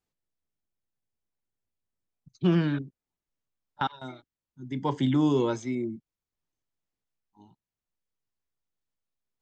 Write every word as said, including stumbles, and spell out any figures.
Ah, tipo filudo, así.